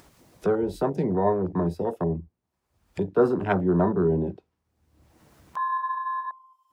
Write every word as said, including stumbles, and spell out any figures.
There is something wrong with my cell phone. It doesn't have your number in it.